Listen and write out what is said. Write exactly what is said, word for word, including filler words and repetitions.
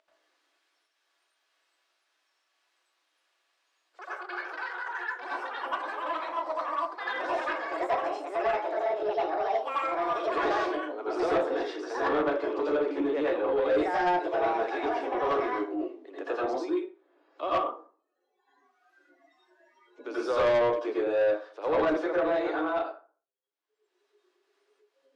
بالظبط ماشي، بس انا بتكلم خد بالك ان فيها اللي هو ايه انت لما تلاقيك في مدرج الهجوم، انت فاهم قصدي؟ اه بالظبط كده. فهو الفكره بقى ايه، انا